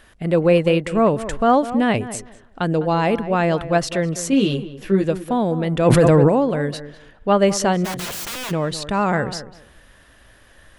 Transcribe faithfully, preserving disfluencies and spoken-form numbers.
and away they drove twelve nights on the wide, wild western sea, through the foam and over the rollers, while they saw nor stars.